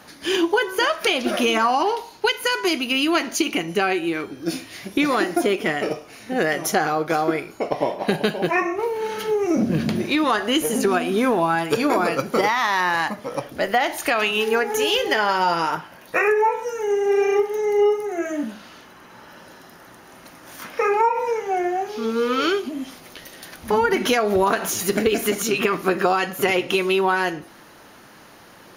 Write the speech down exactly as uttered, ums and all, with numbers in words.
What's up, baby girl? What's up, baby girl? You want chicken, don't you? You want chicken. Look at that tail going. You want, this is what you want. You want that. But that's going in your dinner. Hmm? What would a girl wants? A piece of chicken, for God's sake, give me one.